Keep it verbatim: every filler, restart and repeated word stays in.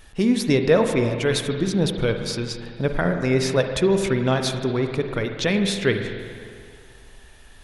He used the Adelphi address for business purposes, and apparently he slept two or three nights of the week at Great James Street.